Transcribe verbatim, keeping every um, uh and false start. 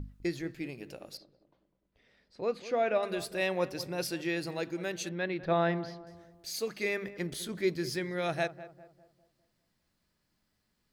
is repeating it to us. So let's try to understand what this message is. And like we mentioned many times, Psukim in Psukei de Zimra have